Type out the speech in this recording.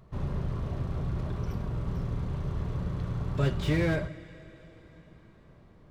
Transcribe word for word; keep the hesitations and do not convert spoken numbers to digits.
But you're